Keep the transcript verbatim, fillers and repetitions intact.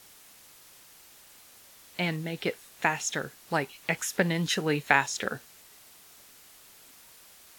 and make it faster, like exponentially faster.